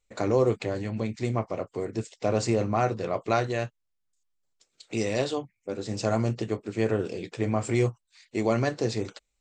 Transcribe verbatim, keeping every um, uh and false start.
calor o que haya un buen clima para poder disfrutar así del mar, de la playa y de eso, pero sinceramente yo prefiero el, el clima frío. Igualmente, si el